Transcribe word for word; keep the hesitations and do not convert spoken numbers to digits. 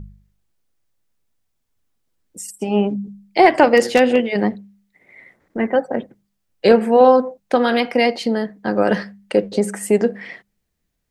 Sim. É, talvez te ajude, né? Mas tá certo. Eu vou tomar minha creatina agora, que eu tinha esquecido.